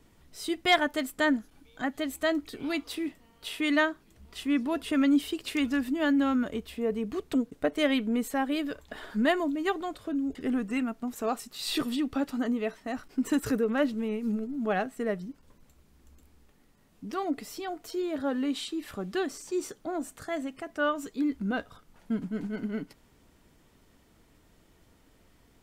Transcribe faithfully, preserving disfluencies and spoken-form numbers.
Super, Athelstan. Athelstan, où es-tu? Tu es là. Tu es beau, tu es magnifique, tu es devenu un homme. Et tu as des boutons. Pas terrible, mais ça arrive même au meilleur d'entre nous. Et le dé maintenant, pour savoir si tu survis ou pas à ton anniversaire. C'est très dommage, mais bon, voilà, c'est la vie. Donc, si on tire les chiffres de six, onze, treize et quatorze, il meurt.